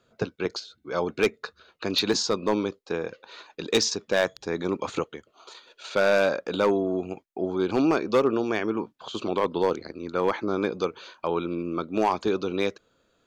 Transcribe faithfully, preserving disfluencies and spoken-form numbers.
البريكس او البريك، كانش لسه انضمت الاس بتاعت جنوب افريقيا. فلو هم يقدروا ان هم يعملوا بخصوص موضوع الدولار، يعني لو احنا نقدر او المجموعه تقدر ان هي